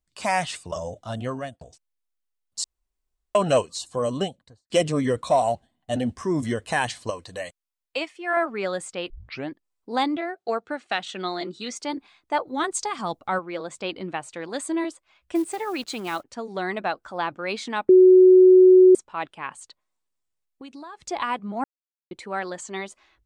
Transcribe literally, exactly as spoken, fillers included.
cash flow on your rentals. Show notes for a link to schedule your call and improve your cash flow today. If you're a real estate agent, lender, or professional in Houston that wants to help our real estate investor listeners, consider reaching out to learn about collaboration opportunities podcast. We'd love to add more to our listeners